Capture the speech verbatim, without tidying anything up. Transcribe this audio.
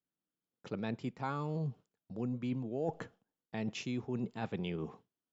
Clementi Town, Moonbeam Walk and Chee Hoon Avenue.